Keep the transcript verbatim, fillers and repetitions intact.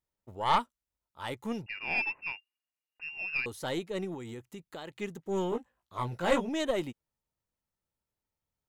व्वा, आयकून वेवसायीक आनी वैयक्तीक कारकीर्द पळोवन आमकांय उमेद आयली.